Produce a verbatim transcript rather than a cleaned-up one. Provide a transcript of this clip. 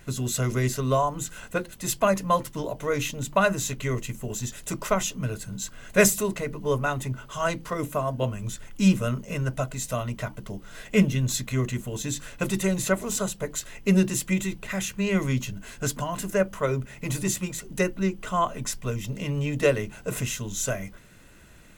has also raised alarms that despite multiple operations by the security forces to crush militants, they're still capable of mounting high-profile bombings even in the Pakistani capital. Indian security forces have detained several suspects in the disputed Kashmir region as part of their probe into this week's deadly car explosion in New Delhi, officials say.